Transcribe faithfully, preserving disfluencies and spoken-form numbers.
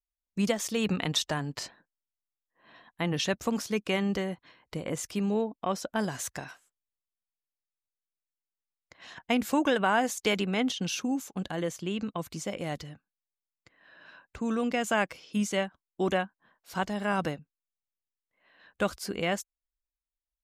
wie das Leben entstand. Eine Schöpfungslegende der Eskimo aus Alaska. Ein Vogel war es, der die Menschen schuf und alles Leben auf dieser Erde. Tulungasak hieß er oder Vater Rabe. Doch zuerst